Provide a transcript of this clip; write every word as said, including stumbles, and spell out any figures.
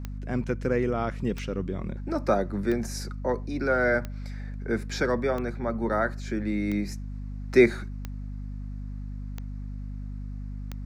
M T Trailach nieprzerobiony. No tak, więc o ile w przerobionych Magurach, czyli tych